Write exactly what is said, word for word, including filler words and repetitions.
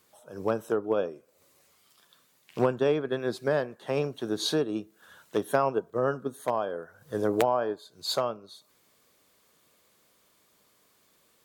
and went their way. And when David and his men came to the city, they found it burned with fire, and their wives and sons